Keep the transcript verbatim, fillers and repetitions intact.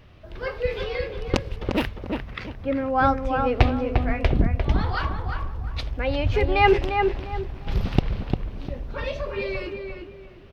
Give me a wild T V one two Frank. Frank. My YouTube name. name.